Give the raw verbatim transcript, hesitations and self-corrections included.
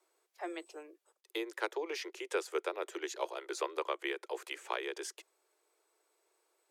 vermitteln. In katholischen Kitas wird dann natürlich auch ein besonderer Wert auf die Feier des Kindes